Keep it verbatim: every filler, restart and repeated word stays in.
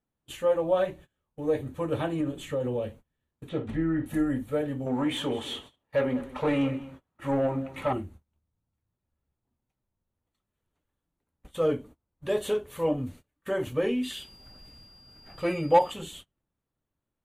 straight away, or they can put the honey in it straight away. It's a very, very valuable resource, having clean, drawn comb. So that's it from Trev's Bees, cleaning boxes.